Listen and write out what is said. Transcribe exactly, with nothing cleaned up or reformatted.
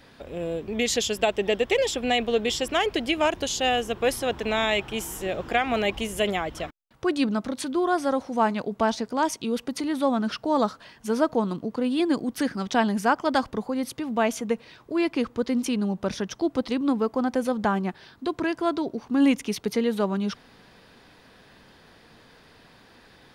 Більше щось дати для дитини, щоб в неї було більше знань, тоді варто ще записувати на якісь, окремо на якісь заняття. Подібна процедура зарахування у перший клас і у спеціалізованих школах. За законом України у цих навчальних закладах проходять співбесіди, у яких потенційному першачку потрібно виконати завдання. До прикладу, у Хмельницькій спеціалізованій школі